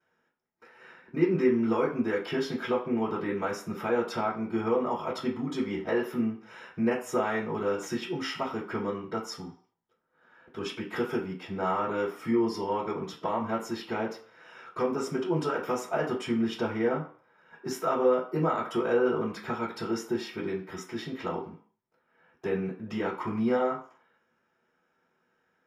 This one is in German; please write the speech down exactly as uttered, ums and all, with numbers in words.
Neben dem Läuten der Kirchenglocken oder den meisten Feiertagen gehören auch Attribute wie helfen, nett sein oder sich um Schwache kümmern dazu. Durch Begriffe wie Gnade, Fürsorge und Barmherzigkeit kommt es mitunter etwas altertümlich daher, ist aber immer aktuell und charakteristisch für den christlichen Glauben. Denn Diakonia